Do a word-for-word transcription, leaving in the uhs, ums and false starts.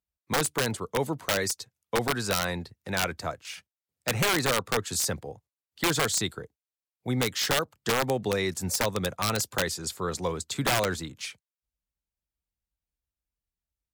Most brands were overpriced, overdesigned, and out of touch. At Harry's, our approach is simple. Here's our secret. We make sharp, durable blades and sell them at honest prices for as low as two dollars each.